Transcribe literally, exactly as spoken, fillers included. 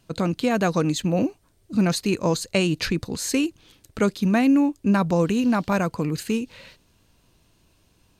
και ανταγωνισμού, γνωστή ως έι σι σι σι, προκειμένου να μπορεί να παρακολουθεί